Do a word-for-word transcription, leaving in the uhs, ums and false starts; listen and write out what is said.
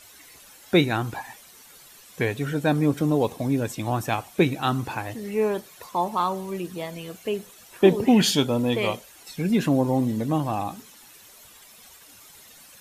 被安排。对，就是在没有征得我同意的情况下被安排，就是桃花坞里边那个被被 push 的那个，实际生活中你没办法